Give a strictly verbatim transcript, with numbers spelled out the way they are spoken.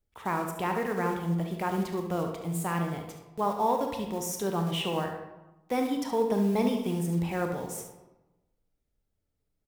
Crowds gathered around him, but he got into a boat and sat in it, while all the people stood on the shore. Then he told them many things in parables.